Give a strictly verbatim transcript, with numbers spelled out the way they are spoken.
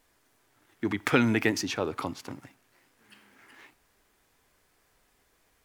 You'll be pulling against each other constantly.